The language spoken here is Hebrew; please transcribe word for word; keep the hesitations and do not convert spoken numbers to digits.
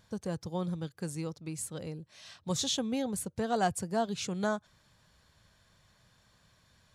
התיאטרון המרכזיות בישראל. משה שמיר מספר על ההצגה הראשונה